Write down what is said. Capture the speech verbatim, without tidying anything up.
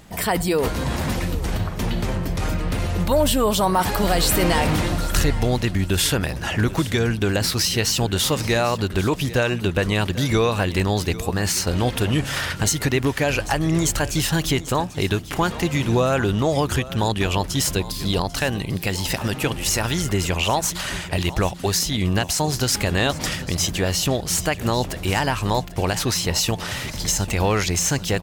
Radio. Bonjour Jean-Marc Courage-Sénac. Très bon début de semaine. Le coup de gueule de l'association de sauvegarde de l'hôpital de Bagnères de Bigorre. Elle dénonce des promesses non tenues ainsi que des blocages administratifs inquiétants et de pointer du doigt le non-recrutement d'urgentistes qui entraîne une quasi-fermeture du service des urgences. Elle déplore aussi une absence de scanner, une situation stagnante et alarmante pour l'association qui s'interroge et s'inquiète